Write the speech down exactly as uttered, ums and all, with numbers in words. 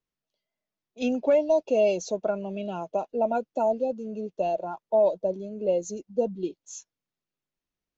In quella che è soprannominata la "Battaglia d'Inghilterra" o, dagli inglesi, "The Blitz".